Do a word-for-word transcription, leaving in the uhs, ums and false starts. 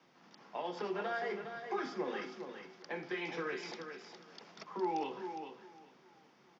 Also that I, personally, am dangerous, cruel,